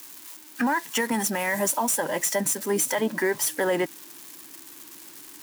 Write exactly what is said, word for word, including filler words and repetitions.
Mark Juergensmeyer has also extensively studied groups related